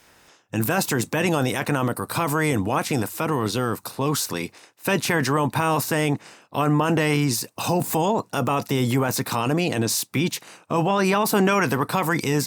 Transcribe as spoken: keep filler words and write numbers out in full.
Investors betting on the economic recovery and watching the Federal Reserve closely. Fed Chair Jerome Powell saying on Monday he's hopeful about the U S economy and a speech, uh, while he also noted the recovery is